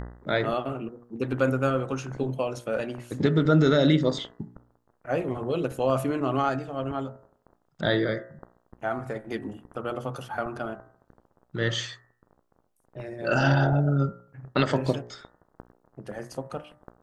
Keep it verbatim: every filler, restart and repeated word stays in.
ايوه. اه الدب الباندا ده ما بياكلش لحوم خالص فأليف. الدب الباندا ده اليف اصلا. ايوه ما بقول لك، فهو في منه انواع أليفة وانواع لا. ايوه ايوه. يا عم تعجبني. طب يلا فكر في حيوان كمان. ماشي. آه... آه... انا باشا. فكرت. انت عايز تفكر؟